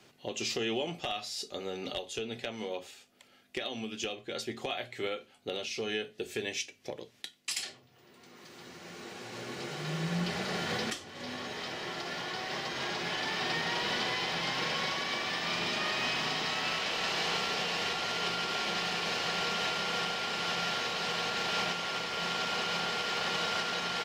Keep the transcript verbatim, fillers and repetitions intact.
I'll just show you one pass and then I'll turn the camera off, get on with the job, it has to be quite accurate, then I'll show you the finished product.